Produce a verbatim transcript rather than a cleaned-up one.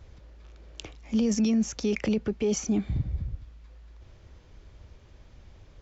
лезгинские клипы песни